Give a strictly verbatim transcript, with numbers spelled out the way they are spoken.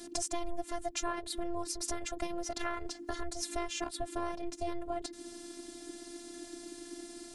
Disdaining the further tribes when more substantial game was at hand, the hunters' first shots were fired into the underwood.